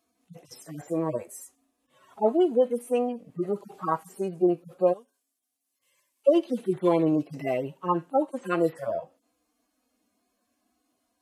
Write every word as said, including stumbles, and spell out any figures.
the dispensing race. Are we witnessing biblical prophecies being fulfilled? Thank you for joining me today on Focus on Israel.